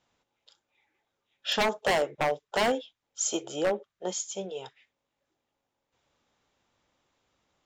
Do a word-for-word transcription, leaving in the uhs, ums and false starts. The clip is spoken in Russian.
Шалтай-болтай сидел на стене.